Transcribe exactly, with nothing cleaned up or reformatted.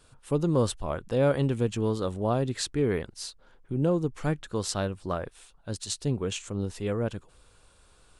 For the most part, they are individuals of wide experience who know the practical side of life as distinguished from the theoretical.